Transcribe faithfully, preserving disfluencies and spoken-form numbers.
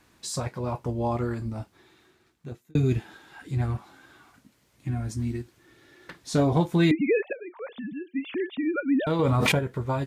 cycle out the water and the the food, you know, you know, as needed. So hopefully, if you guys have any questions, just be sure to let me know, and I'll try to provide